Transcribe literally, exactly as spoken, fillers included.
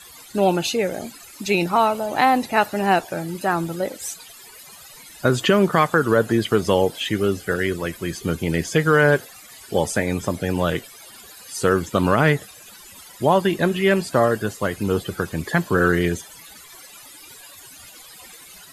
Norma Shearer, Jean Harlow, and Katharine Hepburn down the list. As Joan Crawford read these results, she was very likely smoking a cigarette while saying something like, "Serves them right." While the M G M star disliked most of her contemporaries,